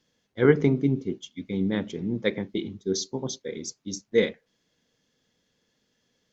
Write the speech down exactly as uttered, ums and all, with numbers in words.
Everything vintage you can imagine that can fit into a small space is there.